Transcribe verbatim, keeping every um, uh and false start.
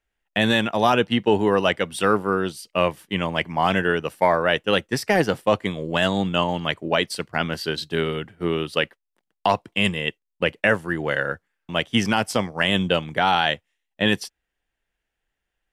And then a lot of people who are like observers of, you know, like monitor the far right, they're like, this guy's a fucking well-known like white supremacist dude who's like up in it, like everywhere. Like he's not some random guy. And it's